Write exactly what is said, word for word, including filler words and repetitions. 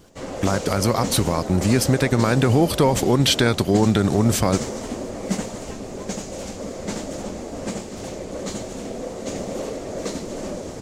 Bleibt also abzuwarten, wie es mit der Gemeinde Hochdorf und der drohenden Unfall